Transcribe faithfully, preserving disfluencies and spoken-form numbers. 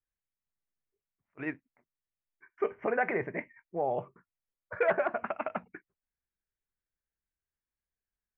それ、そ、それだけですね。もう